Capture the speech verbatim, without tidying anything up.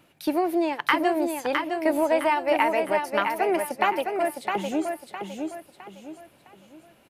qui vont venir à domicile, que vous réservez avec votre smartphone, mais ce n'est pas des coachs, juste, juste, juste.